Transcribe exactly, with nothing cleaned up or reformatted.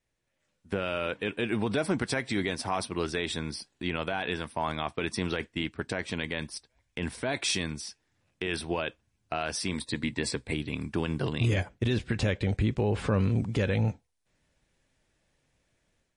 the it, it will definitely protect you against hospitalizations. You know, that isn't falling off, but it seems like the protection against infections is what uh, seems to be dissipating, dwindling. Yeah, it is protecting people from getting